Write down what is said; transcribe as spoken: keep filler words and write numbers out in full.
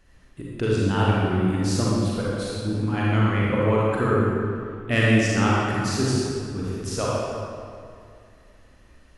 It does not agree in some respects with my memory of what occurred, and is not consistent with itself.